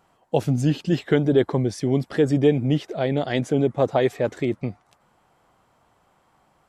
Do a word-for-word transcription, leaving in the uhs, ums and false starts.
Offensichtlich könnte der Kommissionspräsident nicht eine einzelne Partei vertreten.